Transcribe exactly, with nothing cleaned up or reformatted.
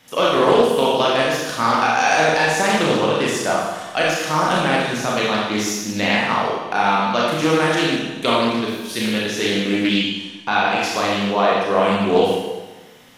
So overall thought like I just can't a and same with a lot of this stuff, I just can't imagine something like this now. Um, like could you imagine going to the cinema to see a movie uh, explaining why a drone dwarf